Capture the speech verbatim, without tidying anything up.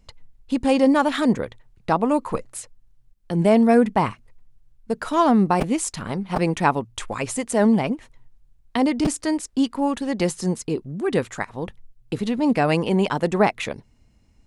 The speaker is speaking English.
He played another hundred, double or quits, and then rode back, the column by this time having travelled twice its own length, and a distance equal to the distance it would have travelled if it had been going in the other direction.